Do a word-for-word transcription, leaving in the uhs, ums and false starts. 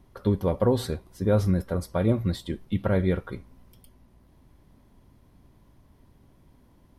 Тут вопросы, связанные с транспарентностью и проверкой.